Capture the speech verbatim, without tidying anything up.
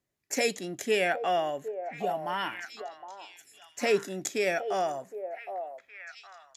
taking care of your mind, taking care of